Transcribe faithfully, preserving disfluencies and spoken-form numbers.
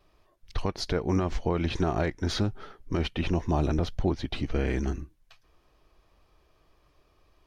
Trotz der unerfreulichen Ereignisse möchte ich noch mal an das Positive erinnern.